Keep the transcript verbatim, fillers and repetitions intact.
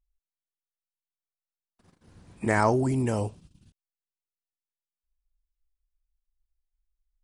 Now we know.